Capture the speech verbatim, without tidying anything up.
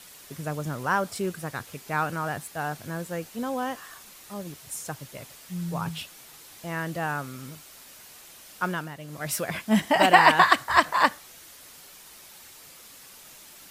because I wasn't allowed to because I got kicked out and all that stuff. And I was like, you know what? All of you can suck a dick. Mm. Watch. And um, I'm not mad anymore, I swear. But uh,